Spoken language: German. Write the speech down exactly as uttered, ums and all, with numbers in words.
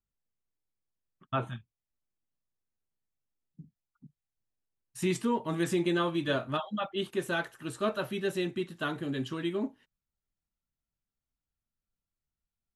Warte. Siehst du? Und wir sind genau wieder. Warum habe ich gesagt, Grüß Gott, auf Wiedersehen, bitte, danke und Entschuldigung?